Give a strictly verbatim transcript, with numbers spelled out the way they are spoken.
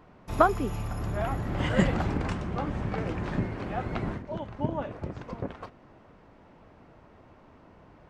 Bumpy. Yeah, great. Bump's great. Yep. Oh boy.